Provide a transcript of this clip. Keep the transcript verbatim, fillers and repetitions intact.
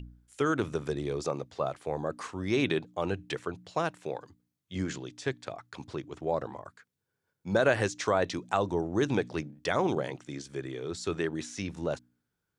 third of the videos on the platform are created on a different platform, usually TikTok, complete with watermark. Meta has tried to algorithmically downrank these videos so they receive less